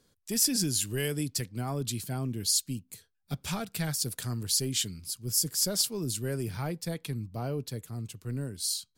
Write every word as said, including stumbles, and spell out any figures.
This is Israeli Technology Founders Speak, a podcast of conversations with successful Israeli high-tech and biotech entrepreneurs.